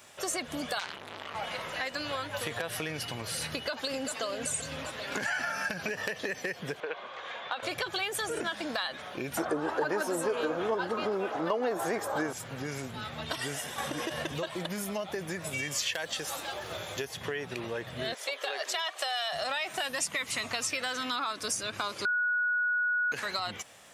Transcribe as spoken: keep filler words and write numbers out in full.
To se puta. I don't want to. Fica Flintstones. Fica Flintstones. A Fica Flintstones is nothing bad. It's, uh, this is, uh, não existe this, this, this, this, this not exist. This chat is just created like this. Fica, like chat, uh, write a description because he doesn't know how to how to. Forgot.